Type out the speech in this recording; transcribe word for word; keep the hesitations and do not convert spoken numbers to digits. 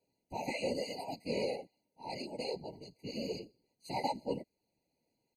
பழையது நமக்கு அறிவுடைய பொருளுக்கு சடப்பொருள்